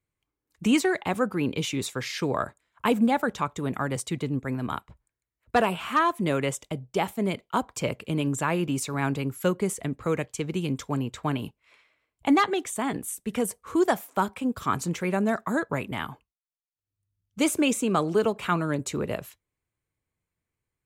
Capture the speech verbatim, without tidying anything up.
These are evergreen issues for sure. I've never talked to an artist who didn't bring them up. But I have noticed a definite uptick in anxiety surrounding focus and productivity in twenty twenty. And that makes sense, because who the fuck can concentrate on their art right now? This may seem a little counterintuitive.